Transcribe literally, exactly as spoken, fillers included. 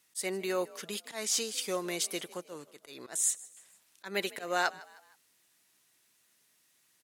占領を繰り返し表明していることを受けています。アメリカは